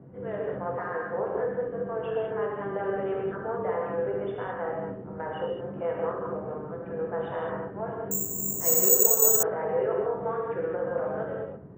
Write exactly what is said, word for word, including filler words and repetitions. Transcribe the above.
باید ما تحصیل رسید دانشگاه پسندر بریم، اما در جنوب کشور در مخصوص کرمان، خراسان، جنوب و شرق فارس، تنگه هرمز و دریای عمان، جنوب خراسان